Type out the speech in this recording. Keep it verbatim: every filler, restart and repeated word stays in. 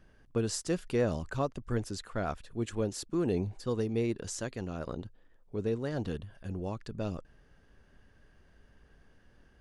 But a stiff gale caught the prince's craft, which went spooning till they made a second island, where they landed and walked about.